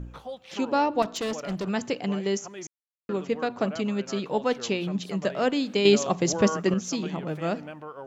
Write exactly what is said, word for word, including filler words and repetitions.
Cuba watchers and domestic analysts will favor continuity over change in the early days of his presidency, however.